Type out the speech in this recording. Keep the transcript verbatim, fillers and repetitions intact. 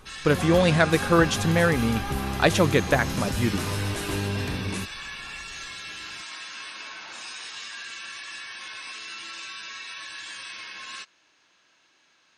But if you only have the courage to marry me, I shall get back my beauty.